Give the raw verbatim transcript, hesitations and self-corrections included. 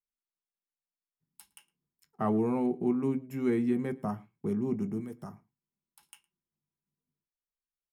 Àwòrán olójú ẹyẹ mẹ́ta pẹ̀lú òdòdó mẹ́ta.